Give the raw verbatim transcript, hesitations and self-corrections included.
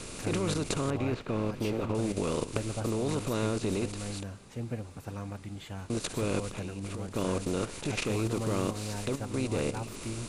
It was the tidiest garden in the whole world, and all the flowers in it. The square page for a gardener to shave the grass every day.